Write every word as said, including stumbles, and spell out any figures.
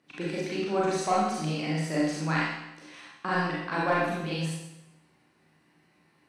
because people would respond to me in a certain way. And I went from being